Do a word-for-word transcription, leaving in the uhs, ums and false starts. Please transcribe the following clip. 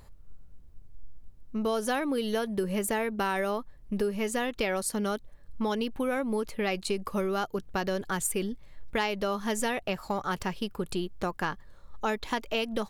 বজাৰ মূল্যত দুহেজাৰ বাৰ দুহেজাৰ তেৰ চনত মণিপুৰৰ মুঠ ৰাজ্যিক ঘৰুৱা উৎপাদন আছিল প্ৰায় দহ হাজাৰ এশ আঠাশী কোটি টকা অৰ্থাৎ এক